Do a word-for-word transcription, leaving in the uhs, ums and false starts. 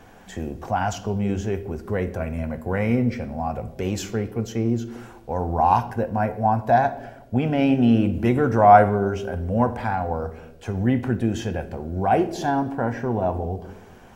to classical music with great dynamic range and a lot of bass frequencies, or rock that might want that, we may need bigger drivers and more power to reproduce it at the right sound pressure level